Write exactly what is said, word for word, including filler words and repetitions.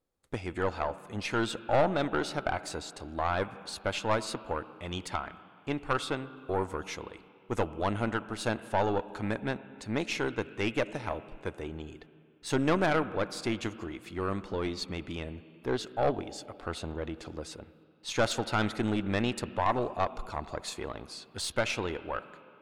Behavioral Health ensures all members have access to live, specialized support anytime, in person or virtually, with a one hundred percent follow-up commitment to make sure that they get the help that they need. So no matter what stage of grief your employees may be in, there's always a person ready to listen. Stressful times can lead many to bottle up complex feelings, especially at work.